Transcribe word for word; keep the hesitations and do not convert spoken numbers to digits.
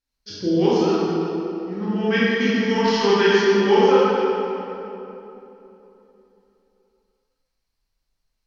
esposa, e no momento que divorciou da esposa,